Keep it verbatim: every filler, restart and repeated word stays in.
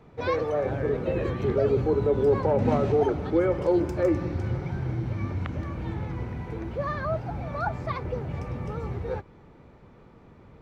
They reported number one Paul Fire going to twelve oh eight.